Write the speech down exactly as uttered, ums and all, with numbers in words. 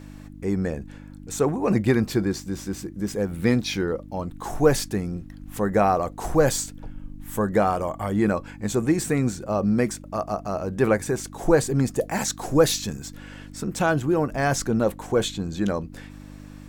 Amen. So we want to get into this this this this adventure on questing for God, or quest for God, or, or you know. And so these things uh, makes a, a, a difference. Like I said, quest. It means to ask questions. Sometimes we don't ask enough questions. You know,